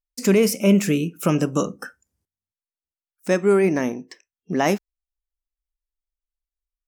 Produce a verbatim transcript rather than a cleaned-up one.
Today's entry from the book. February ninth. Life